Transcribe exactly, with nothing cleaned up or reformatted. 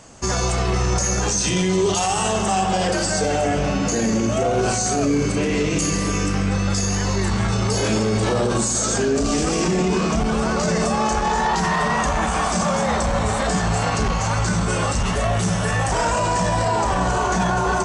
You are my medicine, bring close to me, bring close to me.